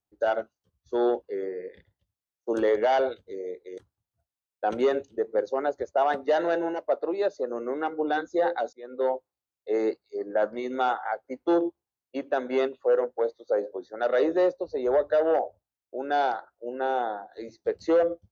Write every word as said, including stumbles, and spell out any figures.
su, eh, su legal eh, eh, también de personas que estaban ya no en una patrulla, sino en una ambulancia haciendo eh, eh, la misma actitud, y también fueron puestos a disposición. A raíz de esto se llevó a cabo una, una inspección